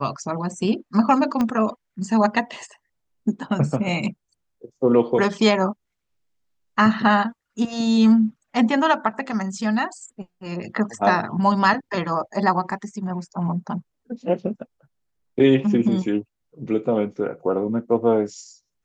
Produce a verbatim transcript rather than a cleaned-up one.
Box o algo así, mejor me compro mis aguacates. Entonces, Es un lujo. prefiero. Ajá. Y entiendo la parte que mencionas, eh, creo que Ajá. está muy mal, pero el aguacate sí me gusta un montón. Sí, sí, sí, Ujú. sí, completamente de acuerdo. Una cosa es